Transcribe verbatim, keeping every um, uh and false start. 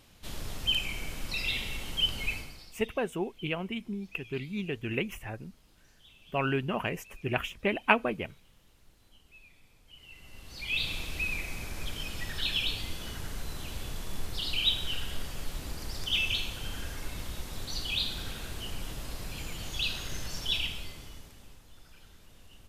Cet oiseau est endémique de l'île de Laysan, dans le nord-est de l'archipel hawaïen.